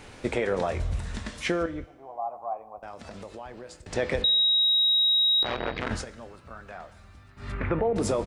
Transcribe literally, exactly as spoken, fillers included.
Decatur Light. Sure, you can do a lot of riding without them, but why risk the ticket? The turn signal was burned out. If the bulb is open,